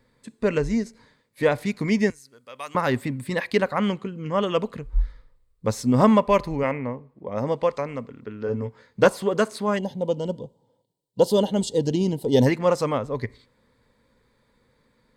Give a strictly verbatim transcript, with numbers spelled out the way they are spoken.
سوبر لذيذ. في في كوميديانز بعد معي في فيني احكي لك عنهم كل من هلا لبكره، بس انه اهم بارت هو عنا واهم بارت عنا بال انه ذاتس ذاتس واي نحن بدنا نبقى ذاتس واي نحن مش قادرين. يعني هذيك مره سمعت اوكي